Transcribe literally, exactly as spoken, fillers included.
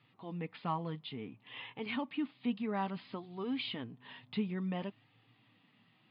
mixology and help you figure out a solution to your medical